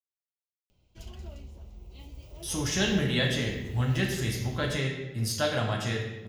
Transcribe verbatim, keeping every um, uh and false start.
social मिडियाचेर म्हणजेच फेसबुकाचेर, इंस्टाग्रामाचेर